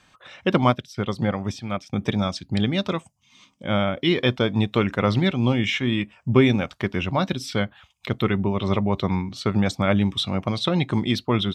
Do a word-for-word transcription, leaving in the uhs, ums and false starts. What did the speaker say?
Это матрицы размером восемнадцать на тринадцать миллиметров. И это не только размер, но еще и байонет к этой же матрице, который был разработан совместно Olympus и Panasonic и используется